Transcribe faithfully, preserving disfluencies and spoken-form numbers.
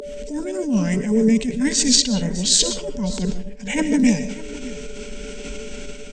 Form in a line and we'll make it nicely started. We'll circle about them and hem them in.